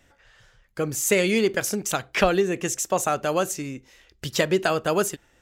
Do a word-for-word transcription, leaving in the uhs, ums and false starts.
Comme sérieux, les personnes qui s'en calissent de qu'est-ce qui se passe à Ottawa, c'est... puis qui habitent à Ottawa, c'est...